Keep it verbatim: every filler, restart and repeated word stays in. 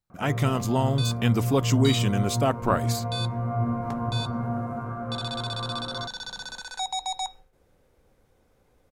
Icon's loans, and the fluctuation in the stock price.